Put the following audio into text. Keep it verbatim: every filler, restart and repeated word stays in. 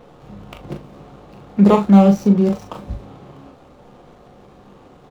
Вдруг Новосибирск.